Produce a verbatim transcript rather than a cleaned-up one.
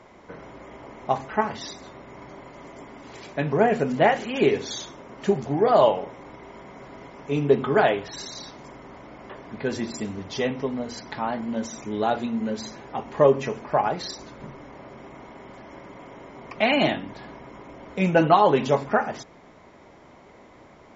of Christ. And brethren, that is to grow in the grace, because it's in the gentleness, kindness, lovingness, approach of Christ, and in the knowledge of Christ.